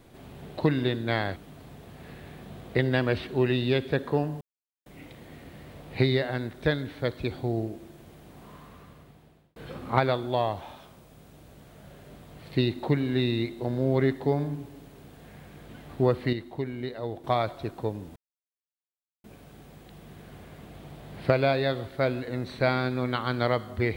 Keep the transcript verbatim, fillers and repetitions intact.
كل الناس إن مسؤوليتكم هي أن تنفتحوا على الله في كل أموركم وفي كل أوقاتكم، فلا يغفل إنسان عن ربه